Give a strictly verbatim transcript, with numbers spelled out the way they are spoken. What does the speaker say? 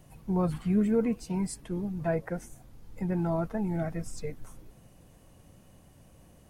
was usually changed to "dicus" in the northern United States.